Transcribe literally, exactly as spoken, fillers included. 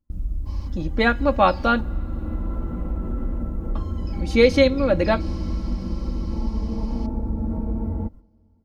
කිහිපයක්ම පවත්වා විශේෂයෙන්ම වැදගත්